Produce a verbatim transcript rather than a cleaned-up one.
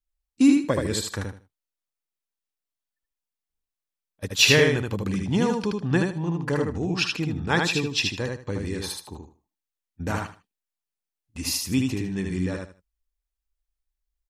и поездка. Отчаянно побледнел тут Нетман Горбушкин, начал читать повестку. Да, действительно велят